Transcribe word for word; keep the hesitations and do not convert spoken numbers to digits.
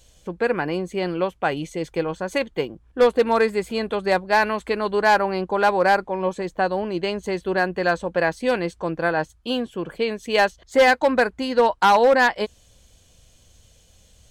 su permanencia en los países que los acepten. Los temores de cientos de afganos que no duraron en colaborar con los estadounidenses durante las operaciones contra las insurgencias se ha convertido ahora en